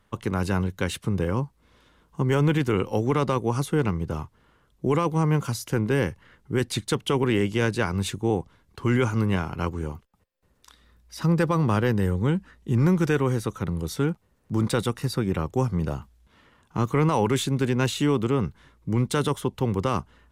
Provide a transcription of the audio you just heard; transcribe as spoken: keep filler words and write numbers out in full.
밖에 나지 않을까 싶은데요. 어, 며느리들 억울하다고 하소연합니다. 오라고 하면 갔을 텐데 왜 직접적으로 얘기하지 않으시고 돌려 하느냐라고요. 상대방 말의 내용을 있는 그대로 해석하는 것을 문자적 해석이라고 합니다. 아, 그러나 어르신들이나 씨이오들은 문자적 소통보다